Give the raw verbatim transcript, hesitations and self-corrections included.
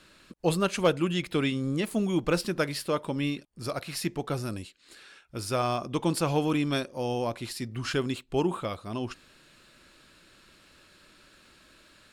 označovať ľudí, ktorí nefungujú presne takisto ako my, za akýchsi pokazených. Za, dokonca hovoríme o akýchsi duševných poruchách. Áno, už